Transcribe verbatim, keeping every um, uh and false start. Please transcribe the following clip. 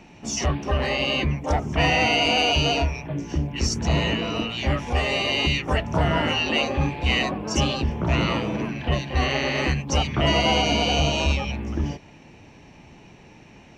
Your claim to fame is still your favorite Ferlinghetti, bound and anti-Maine.